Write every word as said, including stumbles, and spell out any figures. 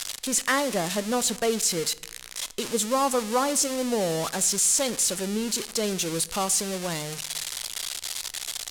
His anger had not abated. It was rather rising the more as his sense of immediate danger was passing away.